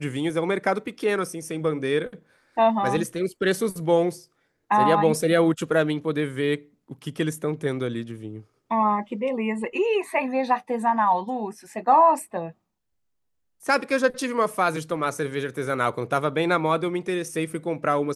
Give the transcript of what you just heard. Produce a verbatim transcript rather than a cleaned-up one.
de vinhos. É um mercado pequeno, assim, sem bandeira, mas Aham. eles têm os preços bons. Seria Ah, bom, seria útil para mim poder ver o que que eles estão tendo ali de vinho. ah, que beleza. E cerveja artesanal, Lúcio, você gosta? Sabe que eu já tive uma fase de tomar cerveja artesanal. Quando tava bem na moda, eu me interessei e fui comprar uma